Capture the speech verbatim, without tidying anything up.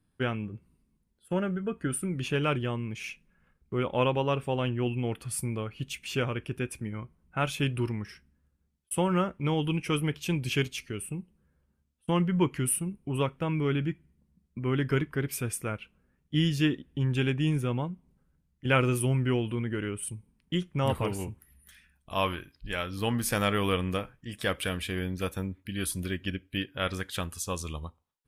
Uyandın. Sonra bir bakıyorsun bir şeyler yanlış. Böyle arabalar falan yolun ortasında, hiçbir şey hareket etmiyor. Her şey durmuş. Sonra ne olduğunu çözmek için dışarı çıkıyorsun. Sonra bir bakıyorsun uzaktan böyle bir böyle garip garip sesler. İyice incelediğin zaman ileride zombi olduğunu görüyorsun. İlk ne yaparsın? Abi ya zombi senaryolarında ilk yapacağım şey benim zaten biliyorsun direkt gidip bir erzak çantası hazırlamak.